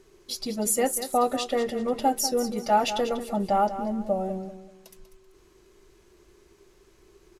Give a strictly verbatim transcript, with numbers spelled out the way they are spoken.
Die bis jetzt vorgestellte Notation die Darstellung von Daten in Bäumen.